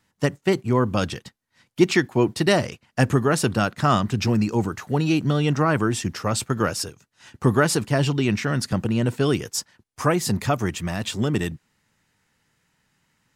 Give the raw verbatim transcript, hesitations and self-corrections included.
that fit your budget. Get your quote today at Progressive dot com to join the over twenty-eight million drivers who trust Progressive. Progressive Casualty Insurance Company and Affiliates. Price and coverage match limited.